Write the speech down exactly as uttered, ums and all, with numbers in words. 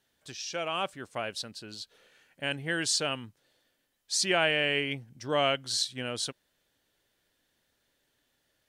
to shut off your five senses. And here's some C I A drugs, you know, some